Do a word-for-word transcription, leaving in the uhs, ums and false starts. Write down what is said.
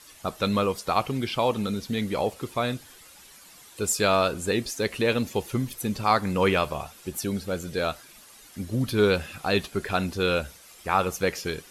Hab dann mal aufs Datum geschaut und dann ist mir irgendwie aufgefallen, dass ja selbsterklärend vor fünfzehn Tagen Neujahr war, beziehungsweise der gute, altbekannte Jahreswechsel.